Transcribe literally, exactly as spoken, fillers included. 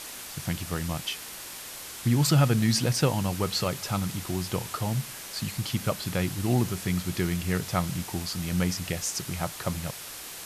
So thank you very much. We also have a newsletter on our website, talent equals dot com, so you can keep up to date with all of the things we're doing here at Talent Equals and the amazing guests that we have coming up.